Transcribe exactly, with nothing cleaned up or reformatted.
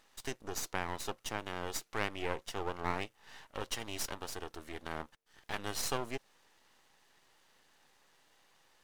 the spouse of China's Premier Zhou Enlai, a Chinese ambassador to Vietnam, and a Soviet